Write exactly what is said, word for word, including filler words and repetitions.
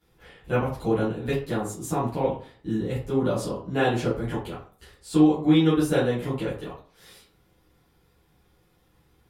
Rabattkoden veckans samtal i ett ord alltså när du köper en klocka. Så gå in och beställ en klocka vet jag.